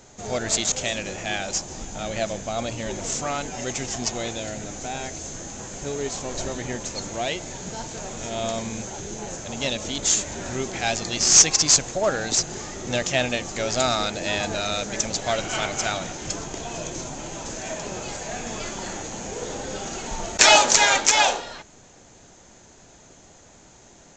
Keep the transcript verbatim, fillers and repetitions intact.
Supporters each candidate has. Uh, we have Obama here in the front, Richardson's way there in the back, Hillary's folks are over here to the right. Um, and again, if each group has at least sixty supporters, then their candidate goes on and uh, becomes part of the final tally.